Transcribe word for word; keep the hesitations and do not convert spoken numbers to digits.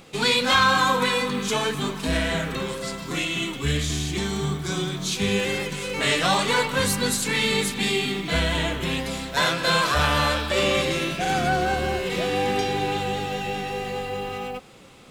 We now in joyful carols, we wish you good cheer. May all your Christmas trees be merry and a happy